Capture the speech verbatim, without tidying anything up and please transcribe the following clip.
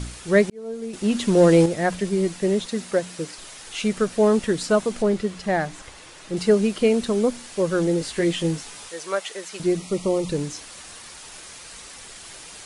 Regularly each morning after he had finished his breakfast, she performed her self-appointed task, until he came to look for her ministrations as much as he did for Thornton's.